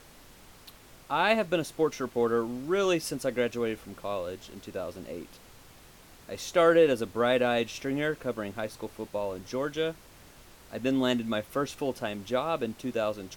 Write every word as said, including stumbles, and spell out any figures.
I have been a sports reporter really since I graduated from college in two thousand eight. I started as a bright-eyed stringer covering high school football in Georgia. I then landed my first full-time job in two thousand